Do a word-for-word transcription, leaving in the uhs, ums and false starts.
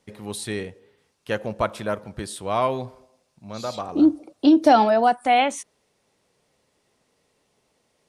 que você quer compartilhar com o pessoal? Manda bala. Então, eu até